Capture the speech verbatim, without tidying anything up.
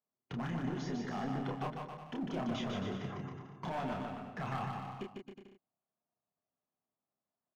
तुम्हारे मुंह से निकाल दे तो अब तुम क्या मशवरा देते हो? कौला, कहा,